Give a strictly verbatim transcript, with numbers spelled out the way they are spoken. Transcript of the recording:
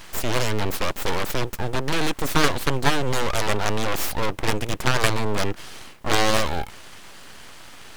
finansieringen så att säga. Så att det blir lite så som du nu, Ellen, anger oss på den digitala linjen. Och,